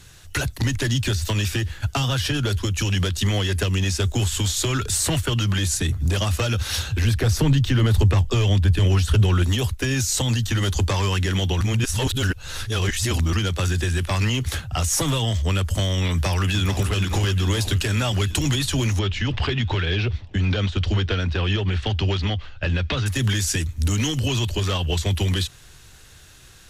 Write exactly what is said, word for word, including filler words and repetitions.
plaque métallique s'est en effet arrachée de la toiture du bâtiment et a terminé sa course au sol sans faire de blessés. Des rafales jusqu'à cent dix kilomètres par heure ont été enregistrées dans le Niortais, cent dix kilomètres par heure également dans le monde de l'E. Et réussir n'a pas été épargné. À Saint-Varan, on apprend par le biais de nos confrères du Courrier de l'Ouest qu'un arbre est tombé sur une voiture près du collège. Une dame se trouvait à l'intérieur, mais fort heureusement, elle n'a pas été blessée. De nombreux autres arbres sont tombés.